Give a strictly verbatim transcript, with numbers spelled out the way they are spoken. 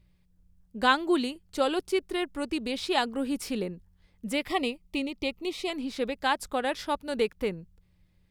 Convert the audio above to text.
গাঙ্গুলি চলচ্চিত্রের প্রতি বেশি আগ্রহী ছিলেন, যেখানে তিনি টেকনিশিয়ান হিসেবে কাজ করার স্বপ্ন দেখতেন।